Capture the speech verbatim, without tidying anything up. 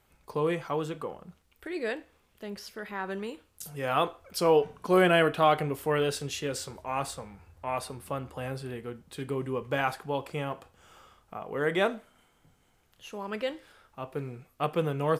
Chloe, how is it going? Pretty good. Thanks for having me. Yeah. So Chloe and I were talking before this, and she has some awesome, awesome fun plans today. Go to go do a basketball camp. Uh, where again? Chequamegon. Up in up in the north